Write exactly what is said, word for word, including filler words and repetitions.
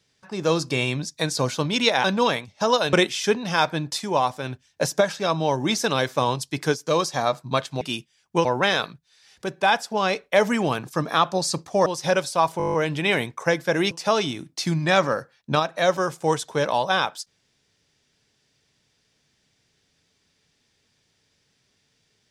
those games and social media apps. Annoying, hella annoying, but it shouldn't happen too often, especially on more recent iPhones because those have much more RAM. But that's why everyone from Apple support, Apple's head of software engineering, Craig Federighi, tell you to never, not ever force quit all apps.